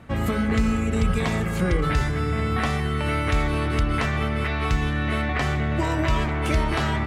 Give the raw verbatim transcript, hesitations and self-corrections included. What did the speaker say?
For me to get through. Well, what can I